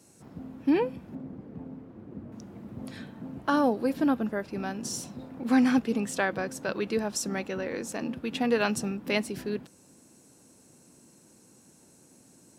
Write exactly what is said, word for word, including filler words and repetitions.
Hmm? Oh, we've been open for a few months. We're not beating Starbucks, but we do have some regulars, and we trended on some fancy food.